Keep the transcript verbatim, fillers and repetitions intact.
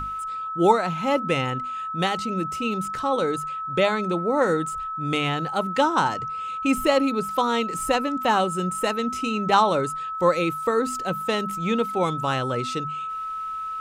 wore a headband matching the team's colors bearing the words, Man of God. He said he was fined seven thousand seventeen dollars for a first offense uniform violation.